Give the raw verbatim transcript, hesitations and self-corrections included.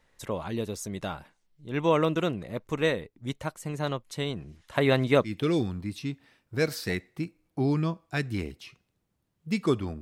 것으로 알려졌습니다. 일부 언론들은 애플의 위탁 생산업체인 타이완 기업 Titolo undici, versetti uno a dieci. Dico dunque